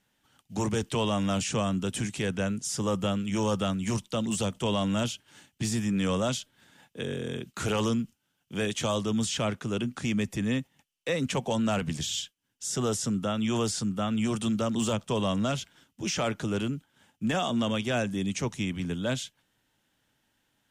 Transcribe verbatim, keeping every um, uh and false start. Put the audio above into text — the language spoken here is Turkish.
Gurbette olanlar şu anda Türkiye'den, sıladan, yuvadan, yurttan uzakta olanlar bizi dinliyorlar. Ee, kralın ve çaldığımız şarkıların kıymetini en çok onlar bilir. Sılasından, yuvasından, yurdundan uzakta olanlar bu şarkıların ne anlama geldiğini çok iyi bilirler.